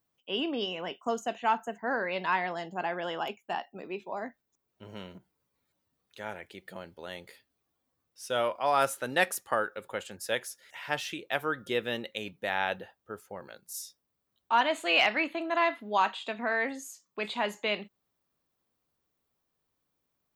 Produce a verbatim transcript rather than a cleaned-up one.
Amy, like close-up shots of her in Ireland that I really liked that movie for. Mm-hmm. God, I keep going blank. So I'll ask the next part of question six. Has she ever given a bad performance? Honestly, everything that I've watched of hers, which has been